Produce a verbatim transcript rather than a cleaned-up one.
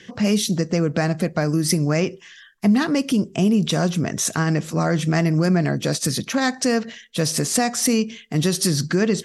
patient that they would benefit by losing weight, I'm not making any judgments on if large men and women are just as attractive, just as sexy, and just as good as